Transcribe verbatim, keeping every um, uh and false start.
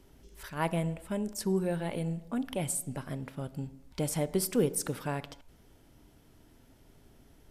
Fragen von ZuhörerInnen und Gästen beantworten. Deshalb bist du jetzt gefragt.